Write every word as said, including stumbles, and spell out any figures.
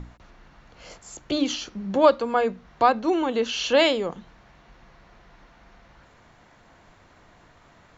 спишь боту мою подумали шею